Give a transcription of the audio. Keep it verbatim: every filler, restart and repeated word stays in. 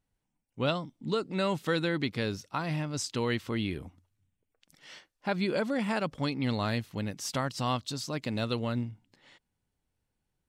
Well, look no further because I have a story for you. Have you ever had a point in your life when it starts off just like another one?